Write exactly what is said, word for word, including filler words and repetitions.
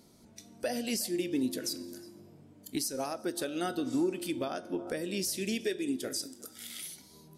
पहली सीढ़ी भी नहीं चढ़ सकता। इस राह पे चलना तो दूर की बात, वो पहली सीढ़ी पे भी नहीं चढ़ सकता।